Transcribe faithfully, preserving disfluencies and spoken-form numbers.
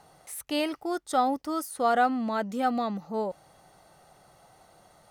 स्केलको चौथो स्वरम् मध्यमम् हो।